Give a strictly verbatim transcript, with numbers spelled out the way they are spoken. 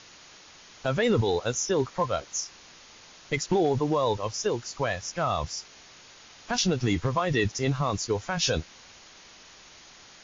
Available as silk products. Explore the world of silk square scarves. Passionately provided to enhance your fashion.